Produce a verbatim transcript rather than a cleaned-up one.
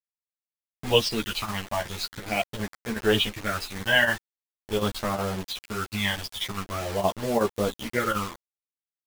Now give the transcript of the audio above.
mostly determined by this integration capacity there. The electrons for D N is determined by a lot more, but you gotta